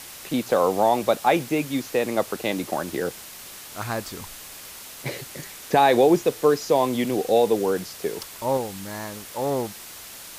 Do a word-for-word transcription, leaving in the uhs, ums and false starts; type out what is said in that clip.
pizza are wrong, but I dig you standing up for candy corn here. I had to. Ty, what was the first song you knew all the words to? Oh, man. Oh,